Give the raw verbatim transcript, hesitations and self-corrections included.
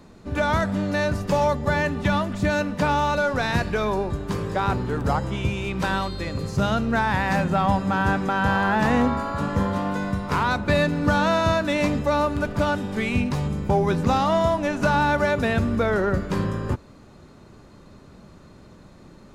Darkness for Grand Junction, Colorado. Got the Rocky Mountain sunrise on my mind. I've been running from the country for as long as I remember.